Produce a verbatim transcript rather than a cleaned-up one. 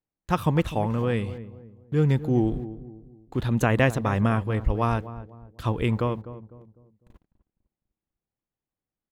ถ้าเขาไม่ท้องนะเว้ยเรื่องเนี้ยกูกูทำใจได้สบายมากเว้ยเพราะว่าเขาเองก็